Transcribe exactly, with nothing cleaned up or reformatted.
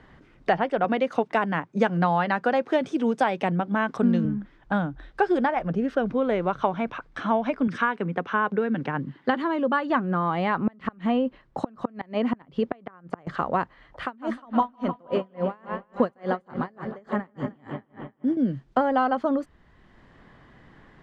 แต่ถ้าเกิดเราไม่ได้คบกันน่ะอย่างน้อยนะก็ได้เพื่อนที่รู้ใจกันมากๆคนนึงเออก็คือนั่นแหละเหมือนที่พี่เฟืองพูดเลยว่าเขาให้เขาให้คุณค่ากับมิตรภาพด้วยเหมือนกันแล้วทำไมรู้ป่ะอย่างน้อยอ่ะมันทำให้คนคนนั้นในฐานะที่ไปดามใจเขาอ่ะทำให้เขามองเห็นตัวเองเลยว่าหัวใจเราสามารถรักได้ขนาดนี้เออแล้วเราเฟืองรู้